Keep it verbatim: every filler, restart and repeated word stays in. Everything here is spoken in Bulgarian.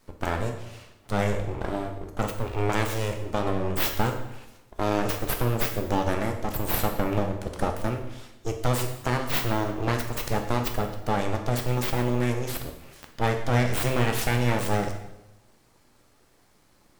попали. Той просто мрази баналността, изключителното додене, точно защото е много подготвен. И този танц на майсторския танц, който той има, той снима само не е нищо. Той, той взима решения за